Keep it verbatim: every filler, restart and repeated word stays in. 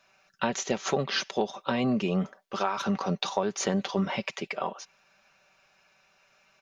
Als der Funkspruch einging, brach im Kontrollzentrum Hektik aus.